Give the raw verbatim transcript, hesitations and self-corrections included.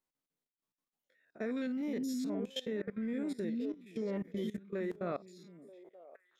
I will need some sheet music if you want me to play that.